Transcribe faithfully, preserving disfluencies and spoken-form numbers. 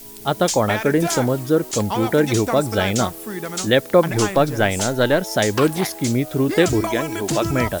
आतां कोणाकडेन समज जर कंप्युटर घेवपाक जायना, लॅपटॉप घेवपाक जायना जाल्यार सायबर्ज स्किमी थ्रू ते भुरग्यांक घेवपाक मेळटात.